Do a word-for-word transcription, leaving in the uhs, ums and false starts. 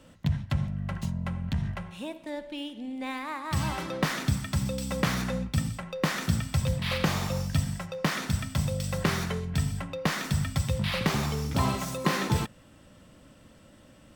Hit the beat now.